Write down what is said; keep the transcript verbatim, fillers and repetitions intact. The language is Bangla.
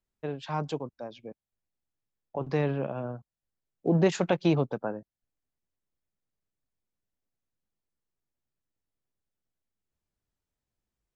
সাহায্য করতে আসবে? ওদের আহ উদ্দেশ্যটা কি হতে পারে?